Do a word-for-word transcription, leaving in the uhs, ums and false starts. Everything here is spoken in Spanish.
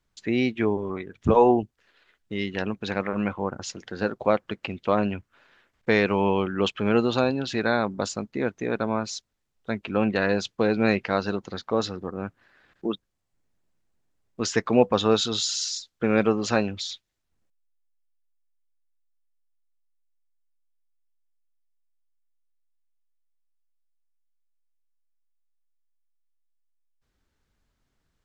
castillo y el flow y ya lo empecé a agarrar mejor hasta el tercer, cuarto y quinto año. Pero los primeros dos años sí era bastante divertido, era más tranquilón, ya después me dedicaba a hacer otras cosas, ¿verdad? Us- ¿Usted cómo pasó esos primeros dos años?